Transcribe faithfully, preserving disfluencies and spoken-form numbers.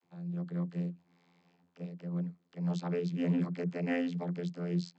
Yo creo que, que, que, bueno, que no sabéis bien lo que tenéis porque esto es